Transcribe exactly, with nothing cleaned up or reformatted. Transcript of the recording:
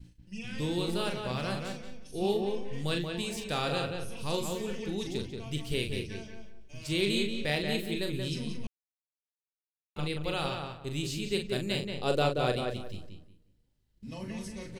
दो हज़ार बारां च ओह् मल्टी स्टारर हाउसफुल टू च दिक्खे गे, जेह्ड़ी पैह्ली फिल्म ही अपने भ्राऽ रिशी दे कन्नै अदाकारी कीती।